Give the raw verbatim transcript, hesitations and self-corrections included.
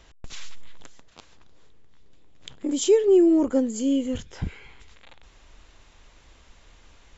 вечерний ургант зиверт